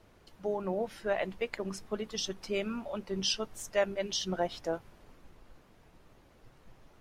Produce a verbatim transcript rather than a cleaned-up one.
Bono für entwicklungspolitische Themen und den Schutz der Menschenrechte.